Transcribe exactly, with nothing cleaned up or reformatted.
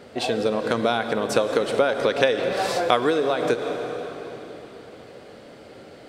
And I'll come back and I'll tell Coach Beck, like, hey, I really like the